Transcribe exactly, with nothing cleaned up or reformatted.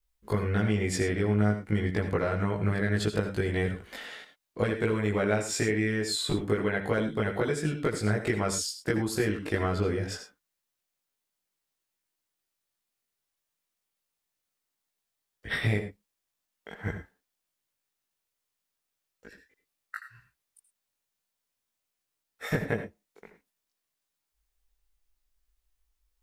con una miniserie o una mini temporada no, no hubieran hecho tanto dinero. Oye, pero bueno, igual la serie es súper buena. ¿Cuál, bueno, ¿cuál es el personaje que más te gusta y el que más odias?